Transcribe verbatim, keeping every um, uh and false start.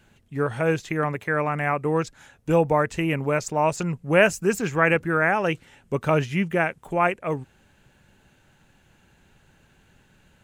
your host here on the Carolina Outdoors, Bill Bartee and Wes Lawson. Wes, this is right up your alley because you've got quite a